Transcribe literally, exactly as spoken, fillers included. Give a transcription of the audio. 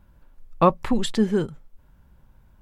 Oppustethed.